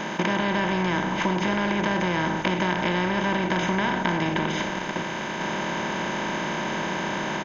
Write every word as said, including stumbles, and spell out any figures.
eragina, funtzionalitatea eta erabilgarritasuna handituz.